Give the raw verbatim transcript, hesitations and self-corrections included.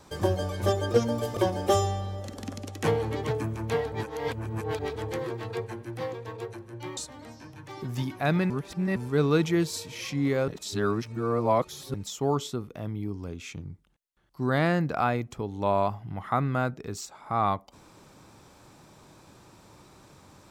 The eminent religious Shia Sirujurlux and source of emulation. Grand Ayatollah Muhammad Ishaq